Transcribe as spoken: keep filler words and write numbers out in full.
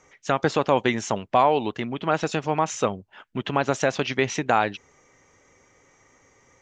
Se uma pessoa talvez em São Paulo, tem muito mais acesso à informação, muito mais acesso à diversidade.